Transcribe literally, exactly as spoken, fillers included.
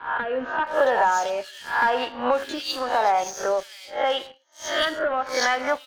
hai un sacco da dare, hai moltissimo talento, sei cento volte meglio